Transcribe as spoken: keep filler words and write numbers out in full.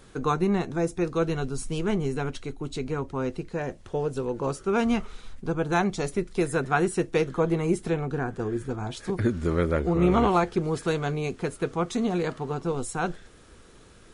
godine, dvadeset pet godina od osnivanja izdavačke kuće Geopoetika je povod za ovo gostovanje. Dobar dan, čestitke za dvadeset pet godina istrajnog rada u izdavaštvu. Dobar dan. U nimalo lakim uslovima, nije kad ste počinjali, a pogotovo sad.